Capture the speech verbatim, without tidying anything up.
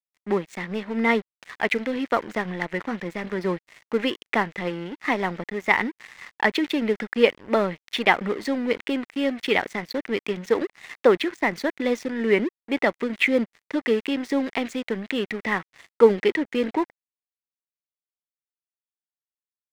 buổi sáng ngày hôm nay. À, chúng tôi hy vọng rằng là với khoảng thời gian vừa rồi, quý vị cảm thấy hài lòng và thư giãn. À, chương trình được thực hiện bởi chỉ đạo nội dung Nguyễn Kim Khiêm, chỉ đạo sản xuất Nguyễn Tiến Dũng, tổ chức sản xuất Lê Xuân Luyến, biên tập Vương Chuyên, thư ký Kim Dung, em xê Tuấn Kỳ, Thu Thảo, cùng kỹ thuật viên Quốc